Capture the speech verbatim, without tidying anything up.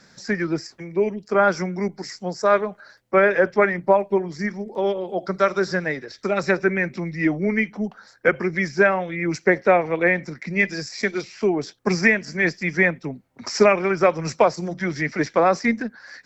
Conselho da Cimedouro traz um grupo responsável para atuar em palco alusivo ao, ao Cantar das Janeiras. Será certamente um dia único, a previsão e o espectáculo é entre quinhentas e seiscentas pessoas presentes neste evento que será realizado no Espaço Multiusos em Freixo Para a Cinta.